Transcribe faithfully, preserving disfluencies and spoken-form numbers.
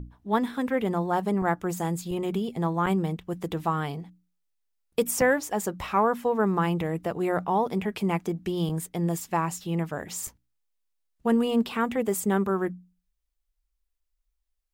one hundred eleven represents unity and alignment with the divine. It serves as a powerful reminder that we are all interconnected beings in this vast universe. When we encounter this number